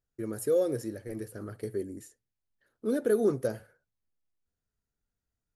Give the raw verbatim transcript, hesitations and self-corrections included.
afirmaciones y la gente está más que feliz. Una pregunta.